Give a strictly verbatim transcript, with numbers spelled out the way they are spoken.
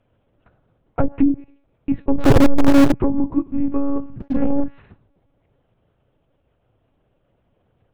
I think it's also from a good neighbor.